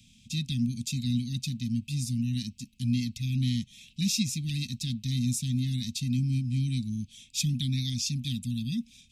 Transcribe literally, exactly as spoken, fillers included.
ကျေးတံမှုအခြေခံလိုအပ်ချက်တွေမပြည့်စုံတဲ့အနေအထားနဲ့လက်ရှိစီးပွားရေးအကျပ်တဲရင်ဆိုင်နေရတဲ့အခြေအနေမျိုးတွေကိုရှောင်းတန်တွေကရှင်းပြသွားတာပါ